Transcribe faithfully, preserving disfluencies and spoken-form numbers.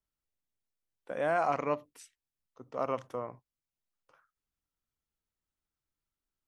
يا قربت. كنت قربت اه.